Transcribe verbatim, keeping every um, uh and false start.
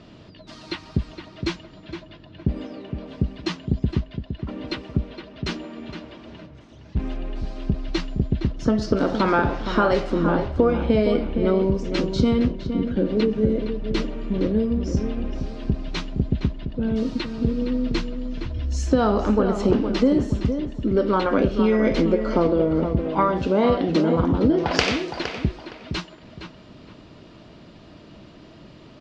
So I'm just gonna apply my highlight from my forehead, nose, and chin. Put a little bit on the nose. Right. So I'm gonna take this lip liner right here in the color orange red, and then align my lips.